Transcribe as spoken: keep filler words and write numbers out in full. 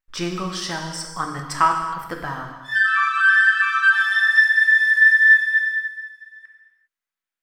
Jingle shells on the top of the bough.